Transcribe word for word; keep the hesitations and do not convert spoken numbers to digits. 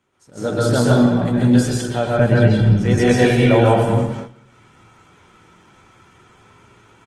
Also das ist am Ende des total fertig. Sehr, sehr, sehr viel laufen.